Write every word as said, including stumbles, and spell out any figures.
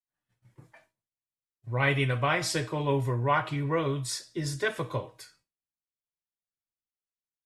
Riding a bicycle over rocky roads is difficult.